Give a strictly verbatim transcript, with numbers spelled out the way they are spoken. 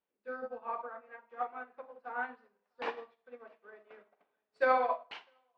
durable hopper. I mean, I've dropped mine a couple of times, and it still looks pretty much brand new. So